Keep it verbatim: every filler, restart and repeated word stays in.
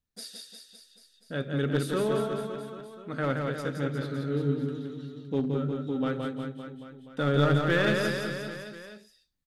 É a primeira pessoa. Na real, vai ser a primeira pessoa. Ou baixo. Então, ele é um F P S.